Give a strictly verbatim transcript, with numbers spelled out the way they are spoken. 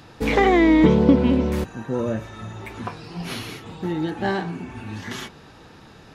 Thôi. Người ta